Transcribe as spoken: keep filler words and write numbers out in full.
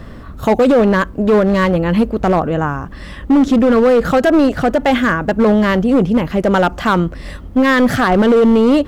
เขาก็โยนนะโยนงานอย่างนั้นให้กูตลอดเวลามึงคิดดูนะเว้ยเขาจะมีเขาจะไปหาแบบโรงงานที่อื่นที่ไหนใครจะมารับทำงานขายมะรืนนี้